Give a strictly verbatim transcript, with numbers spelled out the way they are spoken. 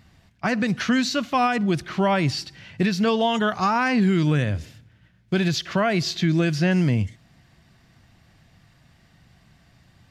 I have been crucified with Christ. It is no longer I who live, but it is Christ who lives in me.